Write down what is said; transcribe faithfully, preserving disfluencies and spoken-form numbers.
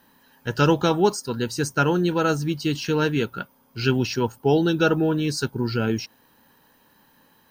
Это руководство для всестороннего развития человека, живущего в полной гармонии с окружающим.